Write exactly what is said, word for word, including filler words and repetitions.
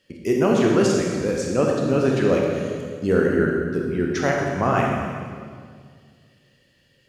It knows you're listening to this. It knows that, it knows that you're like, your, your, your track of mind